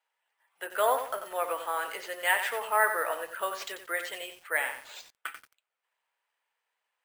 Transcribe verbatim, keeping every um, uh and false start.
The Gulf of Morbihan is a natural harbor on the coast of Brittany, France.